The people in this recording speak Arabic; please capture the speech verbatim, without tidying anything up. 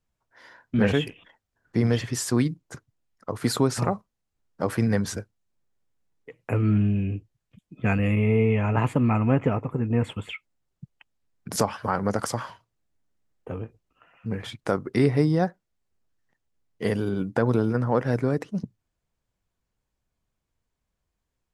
ماشي. ماشي. في ماشي في السويد، او في اه. سويسرا، او في النمسا. أم يعني على حسب معلوماتي اعتقد ان هي سويسرا. صح، معلوماتك صح. تمام. ماشي. طب ايه هي الدولة اللي انا هقولها دلوقتي